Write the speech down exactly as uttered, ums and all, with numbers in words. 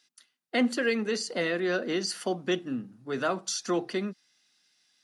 Entering this area is forbidden without stroking